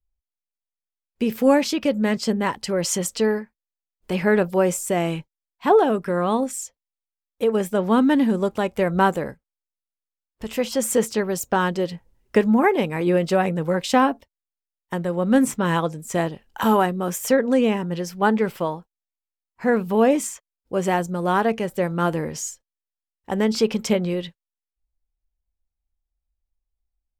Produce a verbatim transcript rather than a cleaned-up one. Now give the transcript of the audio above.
Before she could mention that to her sister, they heard a voice say, "Hello, girls." It was the woman who looked like their mother. Patricia's sister responded, "Good morning. Are you enjoying the workshop?" And the woman smiled and said, "Oh, I most certainly am. It is wonderful." Her voice was as melodic as their mother's. And then she continued,